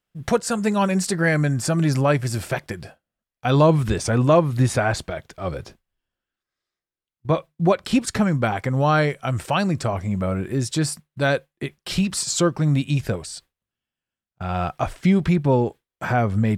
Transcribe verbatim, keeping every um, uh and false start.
put something on Instagram and somebody's life is affected. I love this. I love this aspect of it. But what keeps coming back and why I'm finally talking about it is just that it keeps circling the ethos. Uh, a few people have made